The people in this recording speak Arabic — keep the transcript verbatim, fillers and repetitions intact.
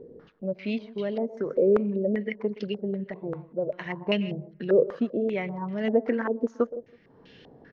مفيش ولا سؤال من اللي انا ذاكرته جه في الامتحان، ببقى هتجنن اللي هو في ايه يعني، عماله اذاكر لحد الصبح.